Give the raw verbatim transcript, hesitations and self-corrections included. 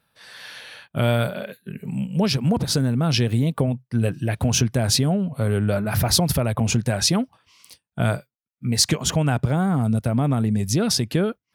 Euh, moi, je, moi, personnellement, j'ai rien contre la, la consultation, euh, la, la façon de faire la consultation. Euh, mais ce, que, ce qu'on apprend, notamment dans les médias, c'est que